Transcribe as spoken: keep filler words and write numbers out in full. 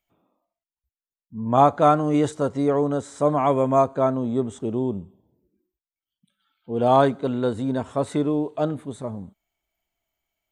ما کانوا یستطیعون السمع وما کانوا یبصرون اولئک الذین خسروا انفسهم